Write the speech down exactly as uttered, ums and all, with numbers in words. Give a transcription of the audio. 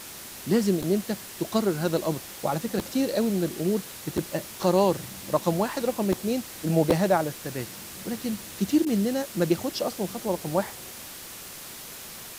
لازم ان انت تقرر هذا الامر. وعلى فكره كتير قوي من الامور بتبقى قرار رقم واحد، رقم اثنين المجاهده على الثبات، ولكن كتير مننا ما بياخدش اصلا الخطوه رقم واحد.